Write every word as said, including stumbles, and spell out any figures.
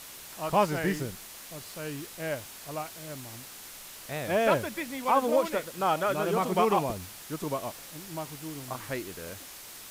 I'd Cars say, is decent. I'd say Air. I like Air, man. Air. Air. That's the Disney one. I haven't watched that. No, no, no. no you're, talking about one. you're talking about Up. Michael Jordan one. I hated Air.